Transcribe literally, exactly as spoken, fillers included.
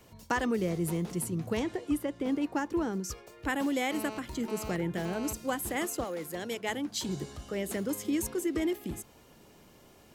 Para mulheres entre cinquenta e setenta e quatro anos. Para mulheres a partir dos quarenta anos, o acesso ao exame é garantido, conhecendo os riscos e benefícios.